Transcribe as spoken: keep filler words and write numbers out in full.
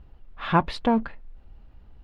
hapstok